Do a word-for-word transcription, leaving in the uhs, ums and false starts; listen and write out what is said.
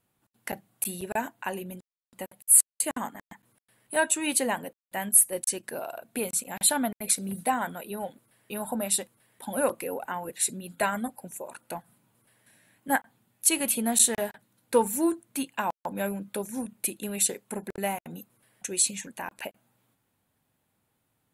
cattiva alimentazione。要注意这两个单词的这个变形啊，上面那个是 mi danno， 因为我们因为后面是朋友给我安慰的，是 mi danno conforto。那这个题呢是 dovuti a， 我们要用 dovuti， 因为是 problemi， 注意心数搭配。